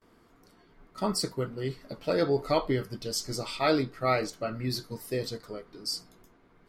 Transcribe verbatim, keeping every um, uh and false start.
Consequently, a playable copy of the disc is highly prized by musical theatre collectors.